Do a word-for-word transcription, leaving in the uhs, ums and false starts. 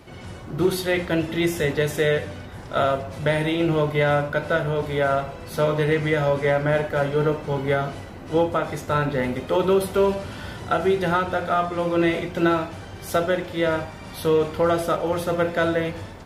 दूसरे कंट्री से, जैसे बहरीन हो गया, कतर हो गया, सऊदी अरेबिया हो गया, अमेरिका, यूरोप हो गया, वो पाकिस्तान जाएंगे। तो दोस्तों अभी जहाँ तक आप लोगों ने इतना सब्र किया, सो थोड़ा सा और सब्र कर लें।